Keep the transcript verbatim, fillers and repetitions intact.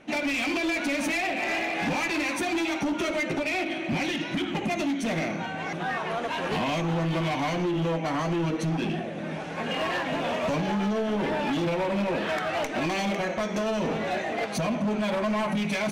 MLA చేసి వాడిని అసెంబ్లీలో కూర్చోబెట్టుకుని మళ్ళీ విప్ పదవి ఇచ్చారు. ఆరు వందల హామీల్లో ఒక హామీ వచ్చింది, తమ్ముళ్ళు మీరెవరు రుణాలు కట్టద్దు, సంపూర్ణ రుణమాఫీ చేస్తారు.